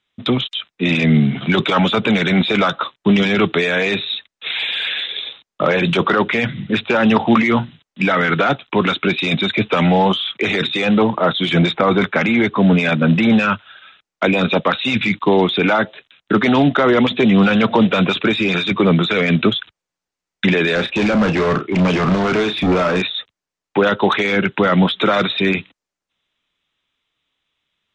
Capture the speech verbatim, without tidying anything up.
Eh, lo que vamos a tener en CELAC Unión Europea es, a ver, yo creo que este año, julio, la verdad, por las presidencias que estamos ejerciendo, Asociación de Estados del Caribe, Comunidad Andina, Alianza Pacífico, CELAC, creo que nunca habíamos tenido un año con tantas presidencias y con tantos eventos, y la idea es que la mayor, el mayor número de ciudades pueda acoger, pueda mostrarse,